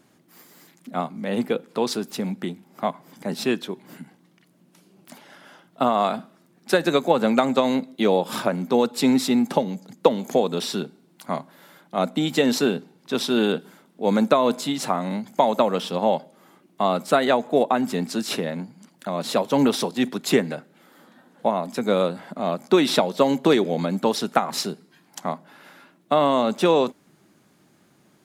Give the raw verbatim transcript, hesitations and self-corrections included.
啊，每一个都是精兵。好，感谢主。啊，在这个过程当中有很多惊心痛动魄的事。啊啊，第一件事就是我们到机场报到的时候，啊，在要过安检之前，啊，小钟的手机不见了。哇，这个啊，对小钟对我们都是大事。啊，呃，就。